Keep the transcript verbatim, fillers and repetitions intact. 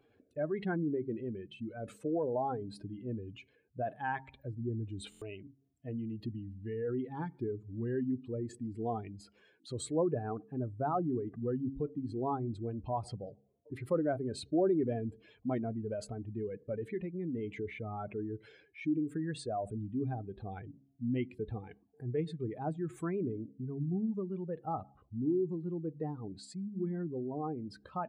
Every time you make an image, you add four lines to the image that act as the image's frame. And you need to be very active where you place these lines. So slow down and evaluate where you put these lines when possible. If you're photographing a sporting event, it might not be the best time to do it. But if you're taking a nature shot or you're shooting for yourself and you do have the time, make the time. And basically, as you're framing, you know, move a little bit up, move a little bit down, see where the lines cut